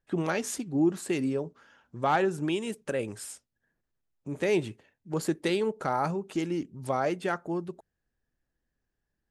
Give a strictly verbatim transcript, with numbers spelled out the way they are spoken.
que o mais seguro seriam vários mini trens. Entende? Você tem um carro que ele vai de acordo